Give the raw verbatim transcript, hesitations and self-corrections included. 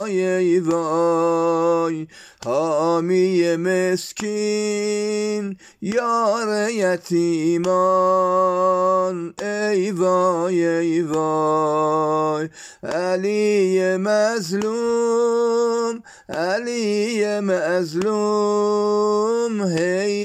ای وای حامی مسکین یار یتیمان ای وای ای وای علی مظلوم علی مظلوم هی